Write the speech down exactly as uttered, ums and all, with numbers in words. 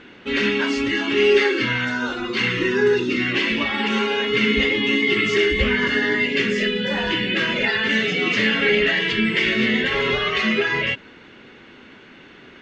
I still be in love with who you are. And you survive, it's in my eyes. Tell me that you're feeling alright.